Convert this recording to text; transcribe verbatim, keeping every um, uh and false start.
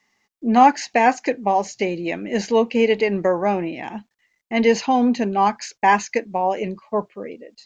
Knox Basketball Stadium is located in Boronia and is home to Knox Basketball Incorporated.